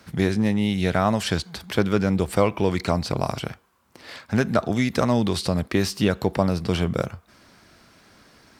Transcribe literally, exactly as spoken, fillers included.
věznění je ráno v šest předveden do Felklovy kanceláře. Hned na uvítanou dostane pěstí a kopanec do žeber.